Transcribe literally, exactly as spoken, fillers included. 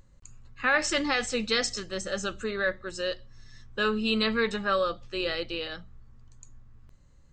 Harrison had suggested this as a prerequisite, though he never developed the idea.